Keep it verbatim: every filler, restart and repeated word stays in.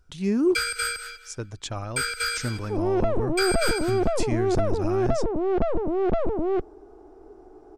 you?" said the child, trembling all over, and with tears in his eyes.